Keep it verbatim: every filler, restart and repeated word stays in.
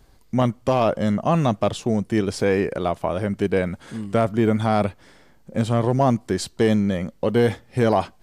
man tar en annan person till sig eller far hem till den. Mm. Där blir den här en sån romantisk spänning och det hela